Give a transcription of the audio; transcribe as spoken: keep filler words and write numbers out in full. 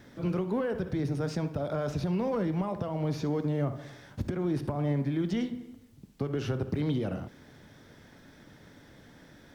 Другое, эта песня совсем, совсем новая, и мало того, мы сегодня ее впервые исполняем для людей, то бишь это премьера.